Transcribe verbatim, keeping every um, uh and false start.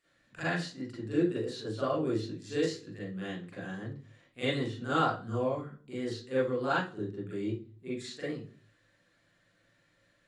capacity to do this has always existed in mankind and is not, nor is ever likely to be, extinct.